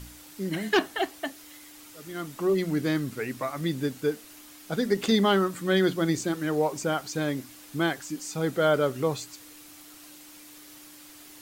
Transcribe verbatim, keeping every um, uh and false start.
Mm-hmm. I mean, I'm green with envy, but I mean, the, the, I think the key moment for me was when he sent me a WhatsApp saying, Max, it's so bad I've lost